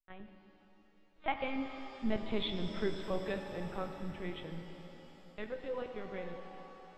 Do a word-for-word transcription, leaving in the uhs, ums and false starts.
Second, meditation improves focus and concentration. Ever feel like your brain is